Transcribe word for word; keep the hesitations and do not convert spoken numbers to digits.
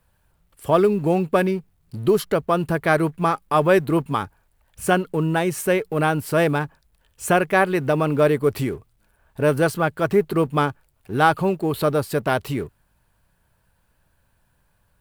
फलुङगोङ पनि दुष्ट पन्थका रूपमा अवैध रूपमा सन् उन्नाइस सय उनान्सयमा सरकारले दमन गरेको थियो र जसमा कथित् रूपमा लाखौँको सदस्यता थियो।